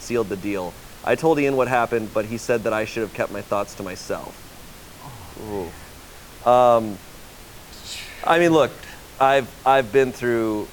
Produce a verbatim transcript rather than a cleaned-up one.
sealed the deal. I told Ian what happened, but he said that I should have kept my thoughts to myself. Oh. Um, I mean, look, I've I've been through